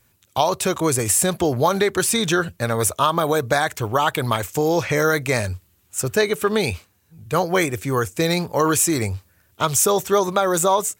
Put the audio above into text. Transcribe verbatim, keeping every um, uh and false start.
All it took was a simple one-day procedure, and I was on my way back to rocking my full hair again. So take it from me. Don't wait if you are thinning or receding. I'm so thrilled with my results,